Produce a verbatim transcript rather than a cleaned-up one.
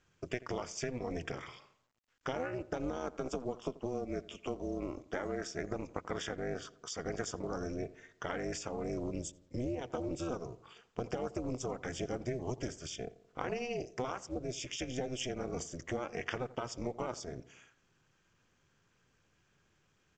ते क्लासचे मॉनिटर, कारण त्यांना त्यांचं वक्तृत्व नेतृत्व गुण त्यावेळेस एकदम प्रकर्षाने सगळ्यांच्या समोर आलेले, काळे सावळे उंच, मी आता उंच झालो पण त्यावेळेस ते उंच वाटायचे कारण ते होतेच तसे. आणि क्लासमध्ये शिक्षक ज्या दिवशी येणार नसतील किंवा एखादा तास मोकळा असेल